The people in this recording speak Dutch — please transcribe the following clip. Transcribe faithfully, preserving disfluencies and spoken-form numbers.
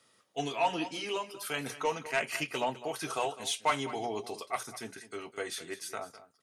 Onder andere Ierland, het Verenigd Koninkrijk, Griekenland, Portugal en Spanje behoren tot de achtentwintig Europese lidstaten.